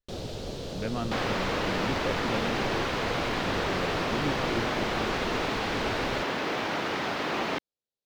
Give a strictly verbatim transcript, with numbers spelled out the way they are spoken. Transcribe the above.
Wenn man Lust auf